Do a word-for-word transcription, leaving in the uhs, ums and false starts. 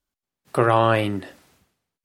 Gráin